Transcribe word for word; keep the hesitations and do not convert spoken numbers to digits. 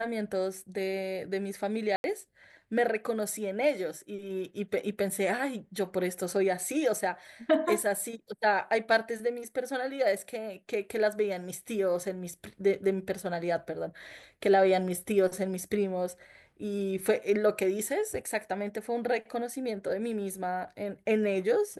pensamientos de, de mis familiares, me reconocí en ellos y, y, pe- y pensé, ay, yo por esto soy así, o sea, es así, o sea, hay partes de mis personalidades que, que, que las veían mis tíos, en mis, pri- de, de mi personalidad, perdón, que la veían mis tíos, en mis primos, y fue eh, lo que dices, exactamente fue un reconocimiento de mí misma en, en ellos,